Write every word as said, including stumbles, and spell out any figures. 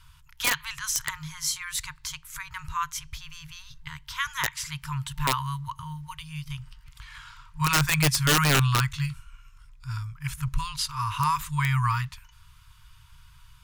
Geert Wilders and his Eurosceptic Freedom Party P V V, uh, can they actually come to power, or, or what do you think? Well, I think it's very unlikely. Um, if the polls are halfway right,